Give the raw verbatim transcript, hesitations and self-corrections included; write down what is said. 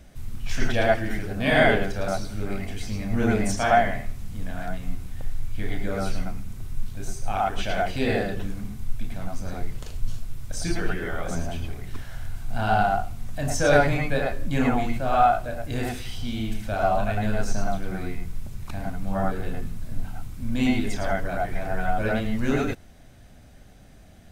trajectory for the narrative to us was really interesting and really inspiring. You know, I mean, here he goes from this awkward shy kid who becomes like a superhero essentially. Uh, and so I think that, you know, we thought that if he fell, and I know this sounds really kind of morbid and, and maybe it's hard to wrap your head around, but I mean, really